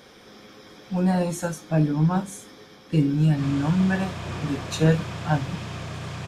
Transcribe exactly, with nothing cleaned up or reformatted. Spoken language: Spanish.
Una de esas palomas tenía el nombre de Cher Ami.